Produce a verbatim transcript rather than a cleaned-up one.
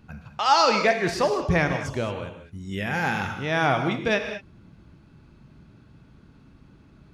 Oh, you got your solar panels going. Yeah. Yeah, we've been...